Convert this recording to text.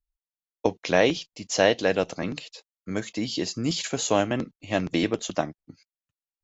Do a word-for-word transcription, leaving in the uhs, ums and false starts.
Obgleich die Zeit leider drängt, möchte ich es nicht versäumen, Herrn Weber zu danken.